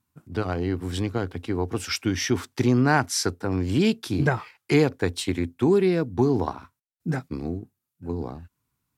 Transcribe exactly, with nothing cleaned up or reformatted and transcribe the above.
Да, и возникают такие вопросы, что еще в тринадцатом веке да. эта территория была. Да. Ну, была.